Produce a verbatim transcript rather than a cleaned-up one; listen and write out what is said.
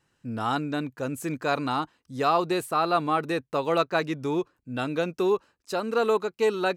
ನಾನ್ ನನ್ ಕನ್ಸಿನ್ ಕಾರ್ನ ಯಾವ್ದೇ ಸಾಲ ಮಾಡ್ದೇ ತಗೊಳಕ್ಕಾಗಿದ್ದು ನಂಗಂತೂ ಚಂದ್ರಲೋಕಕ್ಕೇ ಲಕ್